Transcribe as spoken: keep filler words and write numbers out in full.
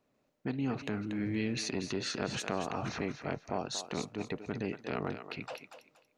Many of the reviews in this App Store are fake by bots to manipulate the ranking.